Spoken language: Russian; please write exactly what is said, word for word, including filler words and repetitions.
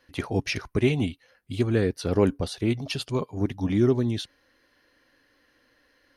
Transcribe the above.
этих общих прений является роль посредничества в урегулировании